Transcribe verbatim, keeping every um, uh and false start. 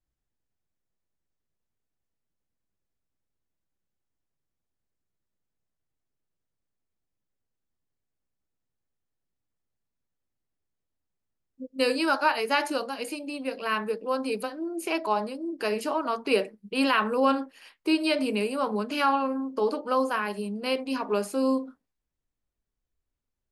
Nếu như mà các bạn ấy ra trường, các ấy xin đi việc làm việc luôn thì vẫn sẽ có những cái chỗ nó tuyển đi làm luôn. Tuy nhiên thì nếu như mà muốn theo tố thục lâu dài thì nên đi học luật sư.